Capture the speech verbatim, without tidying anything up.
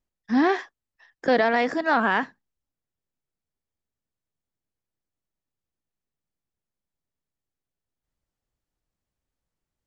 ฮะเกิดอะไรขึ้นเหรอคะ